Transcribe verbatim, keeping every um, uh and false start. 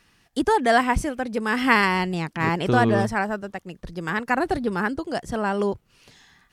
itu adalah hasil terjemahan ya kan. Betul. Itu adalah salah satu teknik terjemahan, karena terjemahan tuh nggak selalu